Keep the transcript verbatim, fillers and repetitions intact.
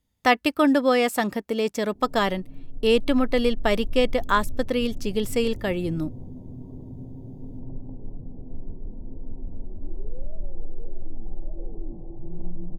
തട്ടിക്കൊണ്ടുപോയ സംഘത്തിലെ ചെറുപ്പക്കാരൻ ഏറ്റുമുട്ടലിൽ പരിക്കേറ്റ് ആസ്പത്രിയിൽ ചികിത്സയിൽ കഴിയുന്നു